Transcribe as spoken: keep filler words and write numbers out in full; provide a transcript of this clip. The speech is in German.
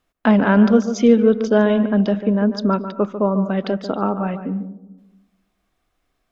Ein anderes Ziel wird sein, an der Finanzmarktreform weiterzuarbeiten.